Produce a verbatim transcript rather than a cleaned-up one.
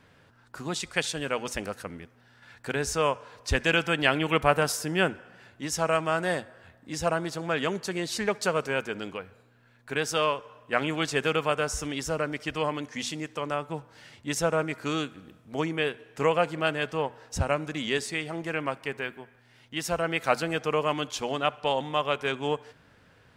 그것이 퀘션이라고 생각합니다. 그래서 제대로 된 양육을 받았으면 이 사람 안에 이 사람이 정말 영적인 실력자가 돼야 되는 거예요. 그래서 양육을 제대로 받았으면 이 사람이 기도하면 귀신이 떠나고, 이 사람이 그 모임에 들어가기만 해도 사람들이 예수의 향기를 맡게 되고, 이 사람이 가정에 들어가면 좋은 아빠 엄마가 되고,